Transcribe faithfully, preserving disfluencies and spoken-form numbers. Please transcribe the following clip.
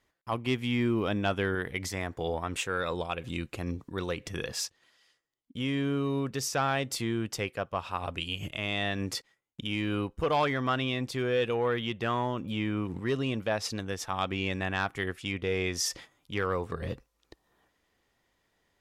I'll give you another example. I'm sure a lot of you can relate to this. You decide to take up a hobby and you put all your money into it, or you don't. You really invest into this hobby, and then after a few days, you're over it.